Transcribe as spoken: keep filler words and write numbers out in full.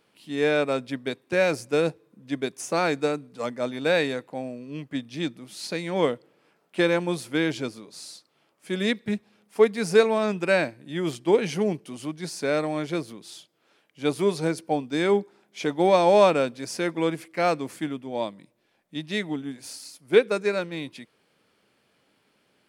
que era de Betesda, de Betsaida, da Galileia, com um pedido: Senhor, queremos ver Jesus. Filipe foi dizê-lo a André, e os dois juntos o disseram a Jesus. Jesus respondeu: chegou a hora de ser glorificado o Filho do Homem. E digo-lhes verdadeiramente